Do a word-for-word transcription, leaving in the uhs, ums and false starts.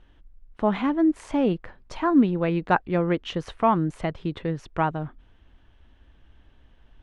"For heaven's sake, tell me where you got your riches from," said he to his brother.